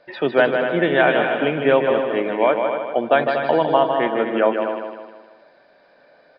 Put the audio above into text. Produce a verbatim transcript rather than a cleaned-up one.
verdwijnt ieder jaar een flink deel van het regenwoud, ondanks alle maatregelen die al